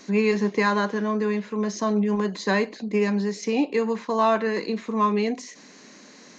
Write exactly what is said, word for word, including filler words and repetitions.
português até à data não deu informação nenhuma de jeito, digamos assim. Eu vou falar uh, informalmente.